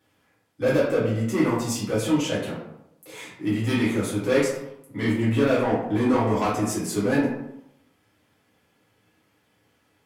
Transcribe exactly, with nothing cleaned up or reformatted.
l'adaptabilité et l'anticipation de chacun. Et l'idée d'écrire ce texte m'est venue bien avant l'énorme raté de cette semaine,